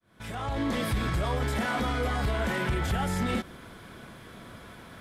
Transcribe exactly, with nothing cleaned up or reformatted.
Come if you don't have a lover and you just need